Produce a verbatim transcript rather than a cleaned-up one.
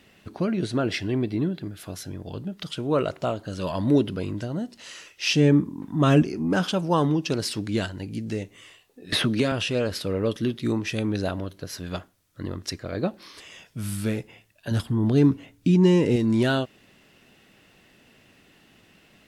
בכל יוזמה לשינוי מדיניות הם מפרסמים רודמפ. תחשבו על אתר כזה או עמוד באינטרנט, שמעכשיו הוא העמוד של הסוגיה, נגיד סוגיה של סוללות ליתיום שהן מזהמות את הסביבה. אני ממציא כרגע. ואנחנו אומרים, הנה נייר